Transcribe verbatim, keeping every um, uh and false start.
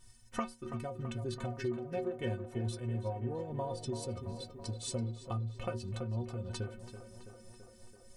Trust that the government of this country will never again force any of our royal master's servants to so unpleasant an alternative.